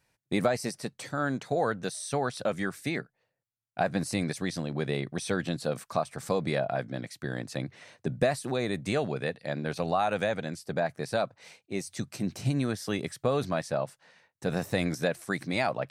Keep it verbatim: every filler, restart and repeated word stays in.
The advice is to turn toward the source of your fear. I've been seeing this recently with a resurgence of claustrophobia I've been experiencing. The best way to deal with it, and there's a lot of evidence to back this up, is to continuously expose myself to the things that freak me out, like